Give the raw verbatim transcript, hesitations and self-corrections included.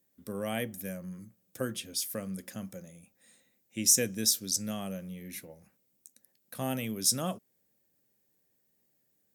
bribe them purchase from the company. He said this was not unusual. Connie was not